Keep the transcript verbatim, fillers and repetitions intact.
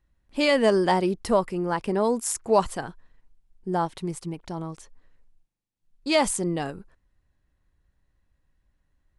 "Hear the laddie talking like an old squatter," laughed Mister MacDonald. "Yes and no.